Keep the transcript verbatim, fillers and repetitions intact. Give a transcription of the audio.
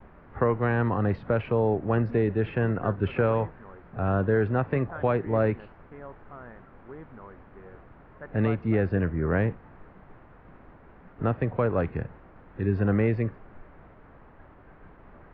program on a special Wednesday edition of the show. Uh, there's nothing quite like a Nate Diaz interview, right? Nothing quite like it. It is an amazing